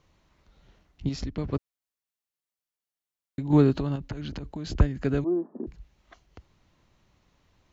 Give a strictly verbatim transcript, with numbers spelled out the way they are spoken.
Если папа года, то она также такой станет, когда вырастет.